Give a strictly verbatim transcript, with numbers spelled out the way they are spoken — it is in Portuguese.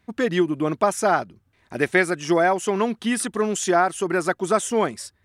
o período do ano passado. A defesa de Joelson não quis se pronunciar sobre as acusações.